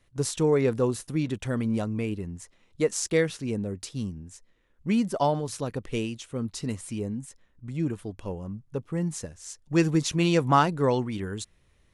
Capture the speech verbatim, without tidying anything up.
The story of those three determined young maidens, yet scarcely in their teens, reads almost like a page from Tennyson's beautiful poem, The Princess, with which many of my girl readers